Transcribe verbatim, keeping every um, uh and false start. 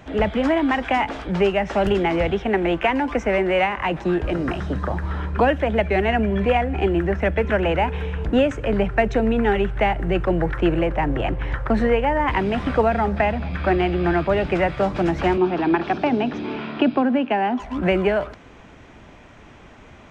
La primera marca de gasolina de origen americano que se venderá aquí en México. Gulf es la pionera mundial en la industria petrolera y es el despacho minorista de combustible también. Con su llegada a México va a romper con el monopolio que ya todos conocíamos de la marca Pemex, que por décadas vendió